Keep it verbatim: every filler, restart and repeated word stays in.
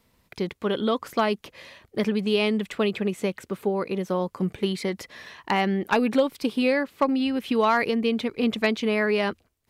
But it looks like it'll be the end of twenty twenty-six before it is all completed. Um, I would love to hear from you if you are in the inter- intervention area